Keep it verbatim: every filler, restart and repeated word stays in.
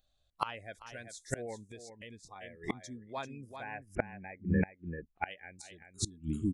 I have transformed this empire into one vast magnet. I answered coolly.